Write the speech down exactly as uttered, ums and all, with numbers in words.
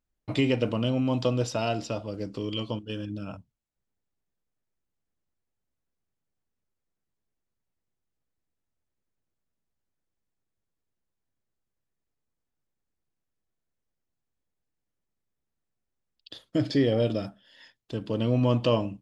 Aquí que te ponen un montón de salsas para que tú lo combines, nada. Sí, es verdad. Te ponen un montón.